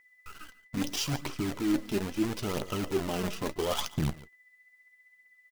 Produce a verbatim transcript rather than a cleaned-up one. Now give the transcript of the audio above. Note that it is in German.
Die Zugvögel den Winter allgemein verbrachten.